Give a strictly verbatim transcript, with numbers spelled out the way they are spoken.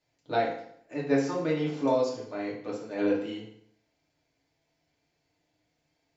Like, and there's so many flaws with my personality.